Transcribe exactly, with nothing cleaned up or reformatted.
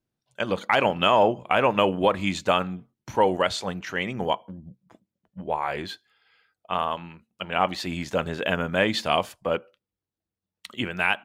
And look, I don't know. I don't know what he's done pro wrestling training wise. Um, I mean, obviously he's done his M M A stuff, but even that